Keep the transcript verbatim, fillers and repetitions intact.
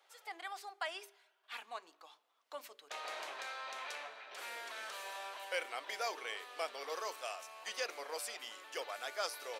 Entonces tendremos un país armónico, con futuro. Hernán Vidaurre, Manolo Rojas, Guillermo Rossini, Giovanna Castro,